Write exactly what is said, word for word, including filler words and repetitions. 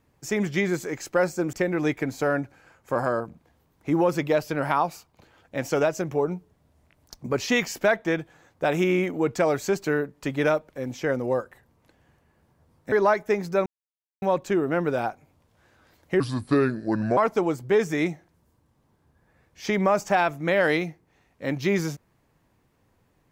It seems Jesus expressed him tenderly concerned for her. He was a guest in her house, and so that's important. But she expected that he would tell her sister to get up and share in the work. And he liked things done well too, remember that. Here's the thing, when Martha was busy, she must have Mary, and Jesus